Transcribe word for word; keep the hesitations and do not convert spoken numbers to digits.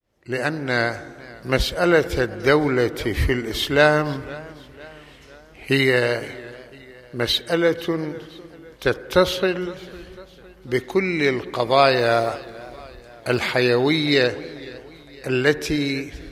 لأن مسألة الدولة في الإسلام هي مسألة تتصل بكل القضايا الحيوية التي